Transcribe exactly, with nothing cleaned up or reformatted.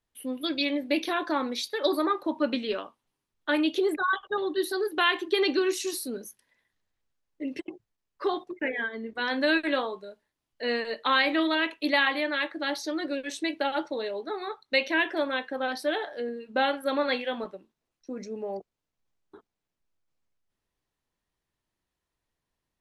biriniz bekar kalmıştır. O zaman kopabiliyor. Hani ikiniz de aile olduysanız belki gene görüşürsünüz. Hani pek kopmuyor yani. Bende öyle oldu. Ee, aile olarak ilerleyen arkadaşlarımla görüşmek daha kolay oldu ama bekar kalan arkadaşlara e, ben zaman ayıramadım. Çocuğum oldu.